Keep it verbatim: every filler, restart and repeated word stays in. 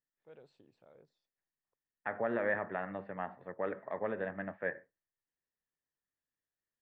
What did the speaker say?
pero sí, ¿sabes? ¿A cuál la ves aplanándose más? O sea, ¿cuál, a cuál le tenés menos fe?